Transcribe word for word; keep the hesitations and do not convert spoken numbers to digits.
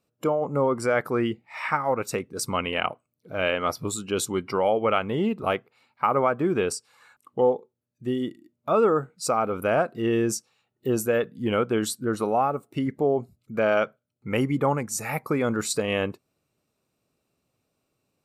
don't know exactly how to take this money out. Uh, am I supposed to just withdraw what I need? Like, how do I do this? Well, the other side of that is, is that, you know, there's, there's a lot of people that maybe don't exactly understand